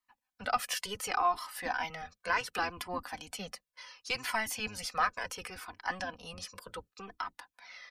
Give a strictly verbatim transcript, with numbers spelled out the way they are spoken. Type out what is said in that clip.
Und oft steht sie auch für eine gleichbleibend hohe Qualität. Jedenfalls heben sich Markenartikel von anderen ähnlichen Produkten ab.